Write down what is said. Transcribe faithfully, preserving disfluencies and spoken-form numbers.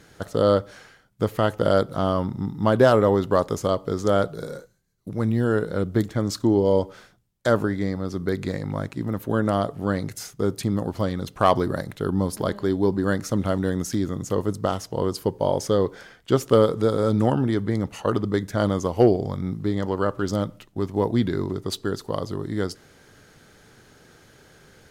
Uh, the fact that um, my dad had always brought this up is that uh, when you're at a Big Ten school, every game is a big game. Like, even if we're not ranked, the team that we're playing is probably ranked, or most likely will be ranked sometime during the season. So if it's basketball, if it's football. So just the, the enormity of being a part of the Big Ten as a whole and being able to represent with what we do with the Spirit Squads or what you guys do.